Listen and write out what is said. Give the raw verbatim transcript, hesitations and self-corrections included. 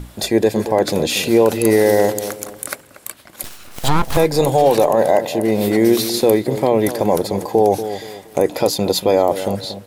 two different parts in the shield here. Pegs and holes that aren't actually being used, so you can probably come up with some cool, like, custom display options.